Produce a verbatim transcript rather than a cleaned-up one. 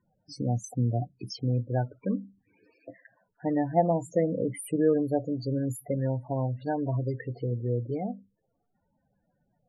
için aslında içmeyi bıraktım. Hani hem hastayım, öksürüyorum, zaten canım istemiyor falan filan, daha da kötü ediyor diye.